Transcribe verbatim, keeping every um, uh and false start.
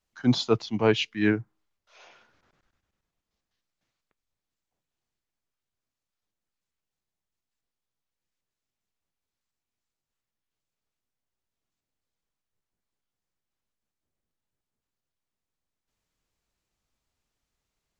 Künstler zum Beispiel.